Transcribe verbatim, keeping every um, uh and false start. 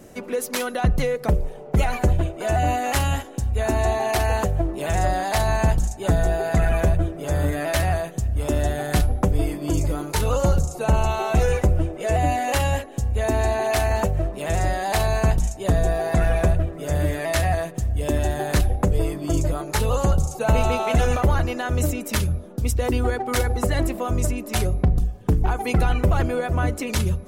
He place me on that taker. Yeah, yeah, yeah, yeah, yeah, yeah, yeah. Baby, come closer. Yeah, yeah, yeah, yeah, yeah, yeah. Baby, come closer. Big, big, big number one in my city, yo. Me steady rep representing for me city, yo. African boy, me rep my thing, yo.